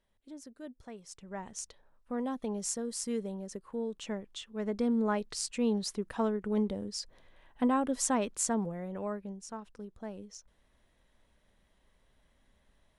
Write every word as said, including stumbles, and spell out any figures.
It is a good place to rest, for nothing is so soothing as a cool church where the dim light streams through colored windows, and out of sight somewhere an organ softly plays.